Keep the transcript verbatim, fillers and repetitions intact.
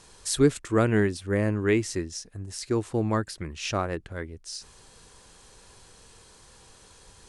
Swift runners ran races, and the skillful marksmen shot at targets.